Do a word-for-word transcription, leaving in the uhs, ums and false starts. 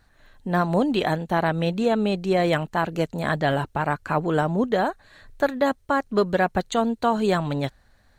Namun di antara media-media yang targetnya adalah para kawula muda, terdapat beberapa contoh yang menyesatkan.